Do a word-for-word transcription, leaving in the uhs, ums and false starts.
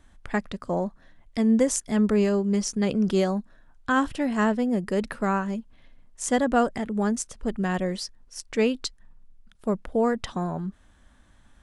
practical, and this embryo Miss Nightingale, after having a good cry, set about at once to put matters straight for poor Tom.